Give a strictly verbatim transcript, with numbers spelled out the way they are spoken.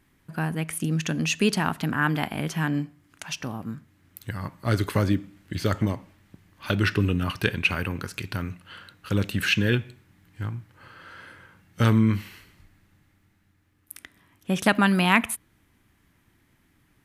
sechs, sieben Stunden später auf dem Arm der Eltern verstorben. Ja, also quasi, ich sag mal, halbe Stunde nach der Entscheidung. Das geht dann relativ schnell. Ja, ähm. ja ich glaube, man merkt,